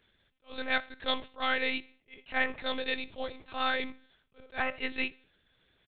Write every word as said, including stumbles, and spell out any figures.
Doesn't have to come Friday. It can come at any point in time. But that is a